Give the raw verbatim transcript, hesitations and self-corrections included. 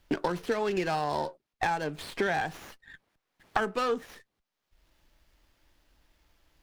or throwing it all out of stress are both